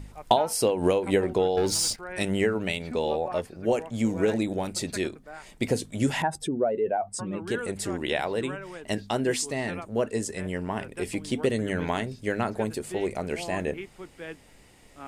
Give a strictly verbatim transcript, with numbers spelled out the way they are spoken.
also wrote your goals and your main goal of what you really want to do, because you have to write it out to make it into reality and understand what is in your mind. If you keep it in your mind, you're not going to fully understand it.